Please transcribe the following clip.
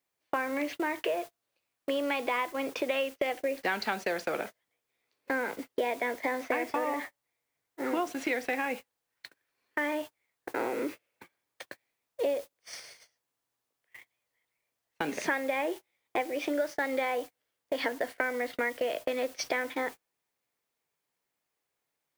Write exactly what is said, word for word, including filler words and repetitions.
farmer's market. Me and my dad went today. It's every... Downtown Sarasota. Um, yeah, downtown Sarasota. Hi, Paul. Um, Who else is here? Say hi. Hi. Um, it's... Sunday. Sunday. Every single Sunday, they have the farmer's market, and it's downtown...